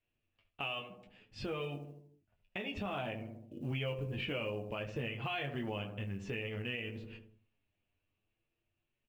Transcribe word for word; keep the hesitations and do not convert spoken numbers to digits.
Um, so anytime we open the show by saying, hi, everyone, and then saying our names,